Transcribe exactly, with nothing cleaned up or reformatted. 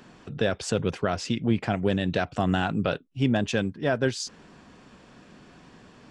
the episode with Russ, he, we kind of went in depth on that, but he mentioned, yeah, there's